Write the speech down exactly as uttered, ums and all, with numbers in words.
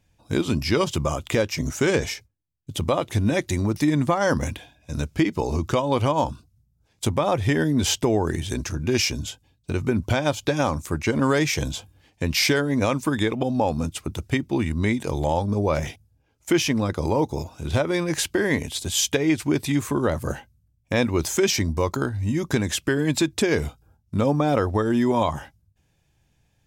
isn't just about catching fish. It's about connecting with the environment and the people who call it home. It's about hearing the stories and traditions that have been passed down for generations and sharing unforgettable moments with the people you meet along the way. Fishing like a local is having an experience that stays with you forever. And with Fishing Booker, you can experience it too, no matter where you are.